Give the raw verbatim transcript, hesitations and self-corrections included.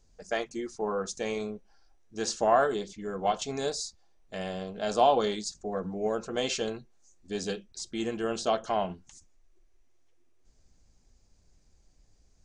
I thank you for staying this far if you're watching this, and as always, for more information, visit speed endurance dot com.